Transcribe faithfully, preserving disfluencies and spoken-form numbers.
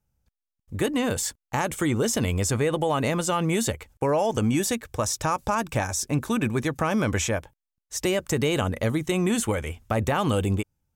Good news. Ad-free listening is available on Amazon Music for all the music plus top podcasts included with your Prime membership. Stay up to date on everything newsworthy by downloading the